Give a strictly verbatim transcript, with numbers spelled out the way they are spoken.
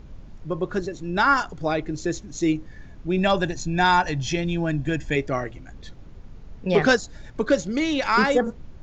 but because it's not applied consistency, we know that it's not a genuine good faith argument. Yeah. Because because me, I